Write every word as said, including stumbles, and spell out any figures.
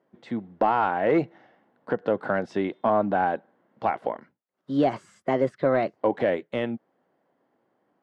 to buy cryptocurrency on that platform. Yes, that is correct. Okay. And